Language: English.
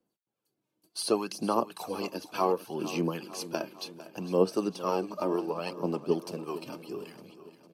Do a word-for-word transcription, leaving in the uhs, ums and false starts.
So it's not quite as powerful as you might expect, and most of the time I rely on the built-in vocabulary.